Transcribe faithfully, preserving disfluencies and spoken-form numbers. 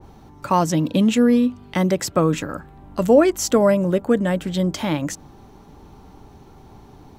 causing injury and exposure. Avoid storing liquid nitrogen tanks